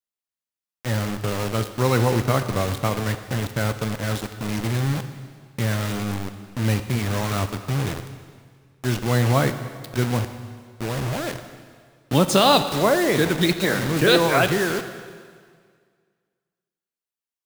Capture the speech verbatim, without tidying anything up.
And uh, that's really what we talked about, is how to make things happen as a comedian and making your own opportunity. Here's Dwayne White. Good one. Dwayne White. What's up? Dwayne. Good to be here. Good. Over here.